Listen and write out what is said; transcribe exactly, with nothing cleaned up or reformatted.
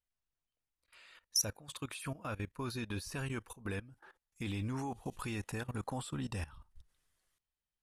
Sa construction avait posé de sérieux problèmes et les nouveaux propriétaires le consolidèrent.